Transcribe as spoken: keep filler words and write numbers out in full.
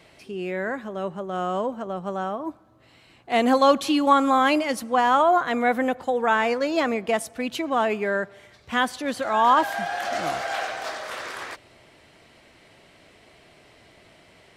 Here, hello, hello, hello, hello. And hello to you online as well. I'm Reverend Nicole Riley. I'm your guest preacher while your pastors are off.